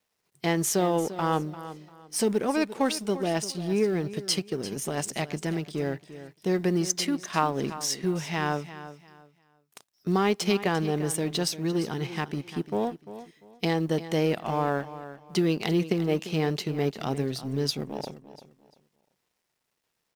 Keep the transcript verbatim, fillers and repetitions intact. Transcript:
And so, um, so, but over the course of the last year in particular, this last academic year, there have been these two colleagues who have, my take on them is they're just really unhappy people, and that they are doing anything they can to make others miserable.